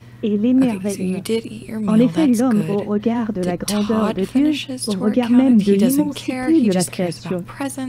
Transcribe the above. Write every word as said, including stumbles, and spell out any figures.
et l'émerveillement. En effet, l'homme, au regard de la grandeur de Dieu, au regard même de l'immensité de la création,